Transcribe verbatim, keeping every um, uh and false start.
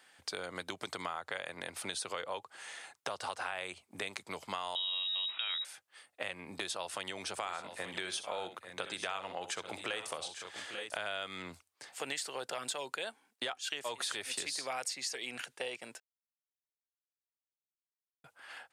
uh, met doelpunten maken. En, en Van Nistelrooy ook. Dat had hij, denk ik, nogmaals. En dus al van jongs af aan. Dus en dus ook en dat dus hij daarom ook zo compleet was. Zo compleet. Um, Van Nistelrooy trouwens ook, hè? Ja, schriftjes, ook schriftjes. Met situaties erin getekend.